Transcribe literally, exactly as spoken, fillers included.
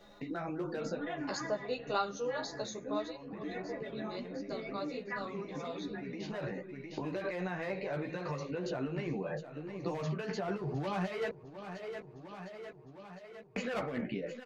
हम लोग कर सकते हैं establir clàusules que suposin un incompliment del codi del negoci. उनका कहना है कि अभी तक हॉस्पिटल चालू नहीं हुआ है, तो हॉस्पिटल चालू हुआ है या हुआ है या हुआ है या हुआ है या किसने अपॉइंट किया है?